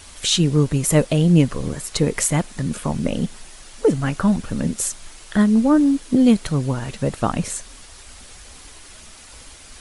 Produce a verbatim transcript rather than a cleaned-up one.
she will be so amiable as to accept them from me, with my compliments, and one little word of advice.